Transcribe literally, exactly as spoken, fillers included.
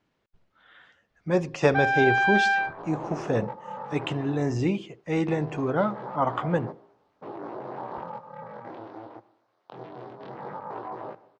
Ma deg tama tayeffust, ikufan akken llan zik ay llan tura reqqmen.